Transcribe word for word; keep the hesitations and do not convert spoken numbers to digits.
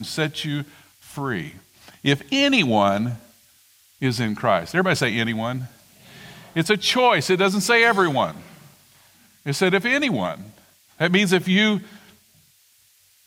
set you free. If anyone is in Christ. Everybody say anyone. It's a choice. It doesn't say everyone. It said if anyone. That means if you